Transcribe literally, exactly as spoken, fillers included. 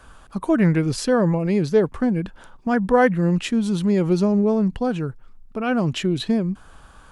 According to the ceremony as there printed, my bridegroom chooses me of his own will and pleasure, but I don't choose him.